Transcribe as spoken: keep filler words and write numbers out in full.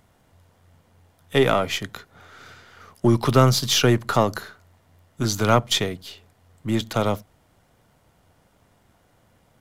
Ey aşık, uykudan sıçrayıp kalk, ızdırap çek, bir taraf